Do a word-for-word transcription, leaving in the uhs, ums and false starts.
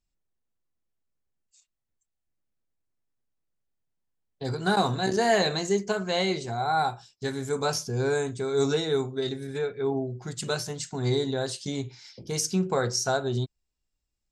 É, não, mas é, mas ele tá velho já, já viveu bastante. Eu, eu leio, eu- ele viveu, eu curti bastante com ele. Eu acho que, que é isso que importa, sabe?